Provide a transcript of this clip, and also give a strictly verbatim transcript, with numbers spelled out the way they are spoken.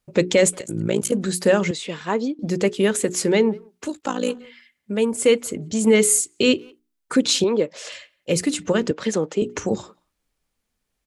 Podcast Mindset Booster. Je suis ravie de t'accueillir cette semaine pour parler mindset, business et coaching. Est-ce que tu pourrais te présenter pour